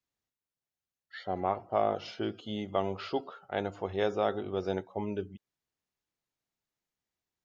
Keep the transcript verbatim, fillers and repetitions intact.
Shamarpa Chökyi Wangchuk eine Vorhersage über seine kommende